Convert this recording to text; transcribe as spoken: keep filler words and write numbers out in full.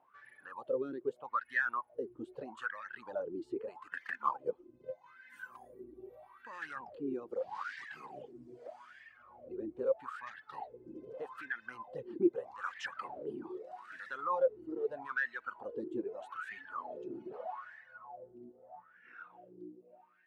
Devo trovare questo guardiano e costringerlo a rivelarmi i segreti del Grimorio. Poi anch'io avrò nuovi poteri. Diventerò più forte e finalmente mi prenderò ciò che è mio. Fino ad allora farò del mio meglio per proteggere vostro figlio ogni giorno.